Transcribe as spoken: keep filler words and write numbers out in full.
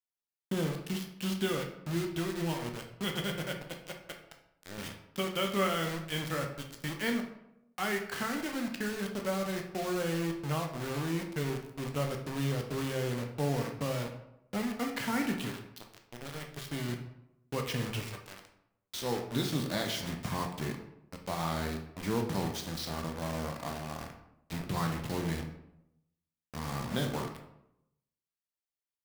Yeah, just, just do it. Do what you want with it. So that's what I'm interested to see. And I kind of am curious about a four A, not really, because we've done a three, a three A, and a four, but I'm, I'm kind of curious. I'd like to see what changes. So this was actually prompted by your post inside of our uh, Blind Employment uh, Network.